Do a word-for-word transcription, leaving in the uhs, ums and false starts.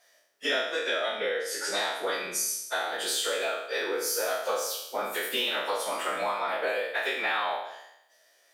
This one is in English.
Yeah, I think they're under six and a half wins, uh, just straight up. It was uh, plus one fifteen or plus one twenty-one when I bet it. I think now